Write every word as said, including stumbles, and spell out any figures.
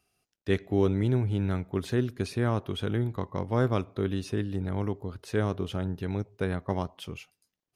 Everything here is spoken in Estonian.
Tegu on minu hinnangul selge seaduselüngaga, vaevalt oli selline olukord seadusandja mõte ja kavatsus.